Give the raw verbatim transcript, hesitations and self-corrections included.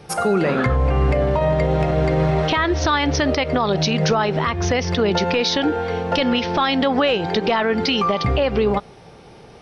Schooling. Can science and technology drive access to education? Can we find a way to guarantee that everyone